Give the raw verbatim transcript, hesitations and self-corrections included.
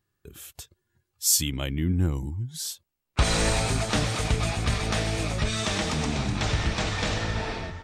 See my new nose?